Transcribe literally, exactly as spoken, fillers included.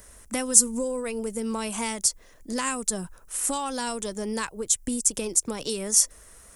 There was a roaring within my head, louder, far louder than that which beat against my ears.